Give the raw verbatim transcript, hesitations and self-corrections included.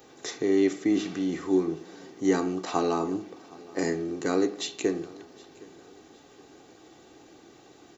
Crayfish Beehoon Yam Talam and Garlic Chicken